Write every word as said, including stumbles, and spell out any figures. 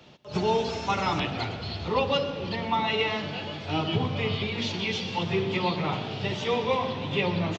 Двох параметрах. Робот не має бути більш ніж один кілограм. Для цього є у нас